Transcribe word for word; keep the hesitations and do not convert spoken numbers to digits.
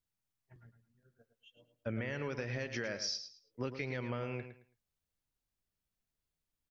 A man with a headdress looking among